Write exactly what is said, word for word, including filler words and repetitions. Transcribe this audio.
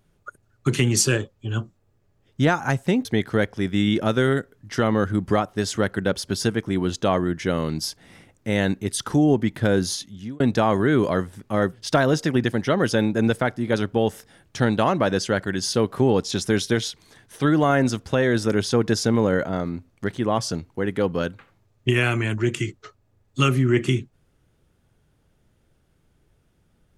what can you say, you know? Yeah, I think, to me correctly, the other drummer who brought this record up specifically was Daru Jones. And it's cool because you and Daru are are stylistically different drummers, and, and the fact that you guys are both turned on by this record is so cool. It's just there's there's through lines of players that are so dissimilar. Um, Ricky Lawson, way to go, bud. Yeah, man, Ricky. Love you, Ricky.